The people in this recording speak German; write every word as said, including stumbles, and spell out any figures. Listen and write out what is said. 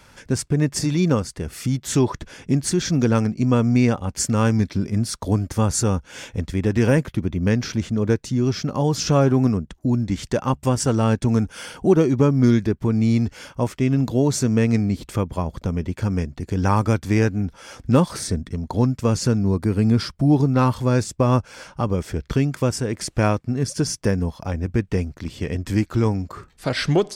Das Penicillin aus der Viehzucht, inzwischen gelangen immer mehr Arzneimittel ins Grundwasser, entweder direkt über die menschlichen oder tierischen Ausscheidungen und undichte Abwasserleitungen oder über Mülldeponien, auf denen große Mengen nicht verbrauchter Medikamente gelagert werden. Noch sind im Grundwasser nur geringe Spuren nachweisbar, aber für Trinkwasserexperten ist es dennoch eine bedenkliche Entwicklung. Verschmutzt